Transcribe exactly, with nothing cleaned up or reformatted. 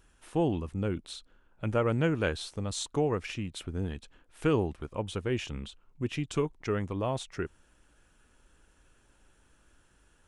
full of notes, and there are no less than a score of sheets within it, filled with observations which he took during the last trip.